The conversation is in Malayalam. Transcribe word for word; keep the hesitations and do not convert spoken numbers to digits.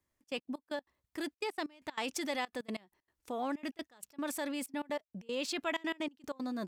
ചെക്ക് ബുക്ക് കൃത്യസമയത്ത് അയച്ചു തരാത്തതിന് ഫോണെടുത്ത് കസ്റ്റമർ സർവീസിനോട് ദേഷ്യപ്പെടാനാണ് എനിക്ക് തോന്നുന്നത്.